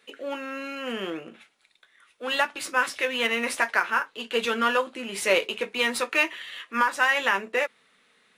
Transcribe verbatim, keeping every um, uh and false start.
un, un lápiz más que viene en esta caja y que yo no lo utilicé y que pienso que más adelante